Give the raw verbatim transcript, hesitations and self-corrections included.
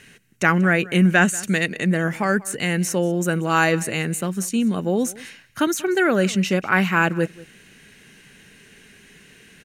downright investment in their hearts and souls and lives and self-esteem levels comes from the relationship I had with